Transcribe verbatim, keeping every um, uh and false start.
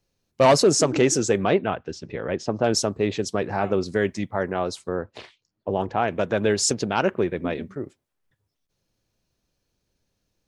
But also in some cases, they might not disappear, right? Sometimes some patients might have those very deep hard no's for a long time, but then there's symptomatically, they might improve.